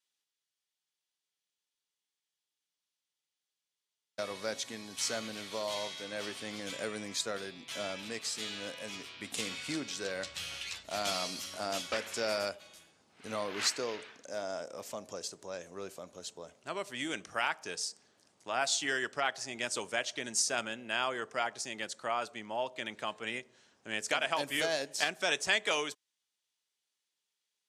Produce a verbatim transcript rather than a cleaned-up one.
Got Ovechkin and Semin involved, and everything, and everything started uh, mixing, and it became huge there. Um, uh, but uh, you know, it was still uh, a fun place to play, a really fun place to play. How about for you in practice? Last year, you're practicing against Ovechkin and Semin. Now you're practicing against Crosby, Malkin, and company. I mean, it's got to help and you. Feds. And Fedotenko, who's